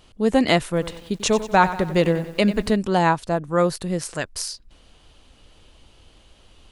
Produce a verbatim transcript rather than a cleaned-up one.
With an effort, he choked back the bitter, impotent laugh that rose to his lips.